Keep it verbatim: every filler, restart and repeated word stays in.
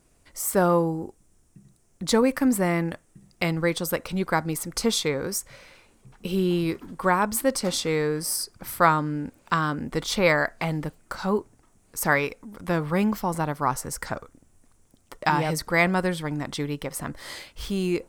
So Joey comes in and Rachel's like, can you grab me some tissues? He grabs the tissues from um, the chair and the coat, sorry, the ring falls out of Ross's coat. Uh, yep. His grandmother's ring that Judy gives him. He